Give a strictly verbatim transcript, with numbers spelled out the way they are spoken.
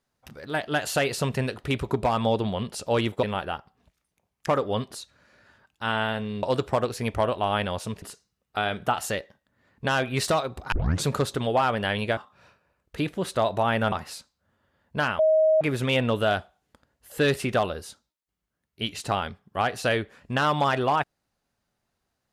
let, let's say it's something that people could buy more than once, or you've got like that product once and other products in your product line or something. Um, that's it. Now you start some customer wow in there and you go, people start buying on ice. Now it gives me another thirty dollars each time, right? So now my life